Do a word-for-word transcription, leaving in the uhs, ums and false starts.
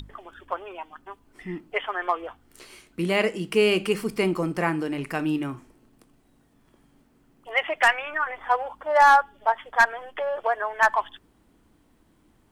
como suponíamos, ¿no? Sí. Eso me movió. Pilar, ¿y qué, qué fuiste encontrando en el camino? En ese camino, en esa búsqueda, básicamente, bueno, una construcción